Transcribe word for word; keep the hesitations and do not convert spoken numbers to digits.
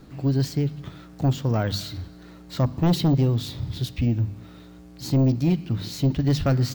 Coisa-se consolar-se. Só penso em Deus, suspiro. Se medito, sinto desfalecer.